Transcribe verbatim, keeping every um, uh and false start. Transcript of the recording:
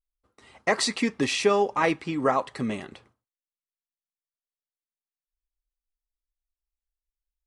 Execute the show I P route command.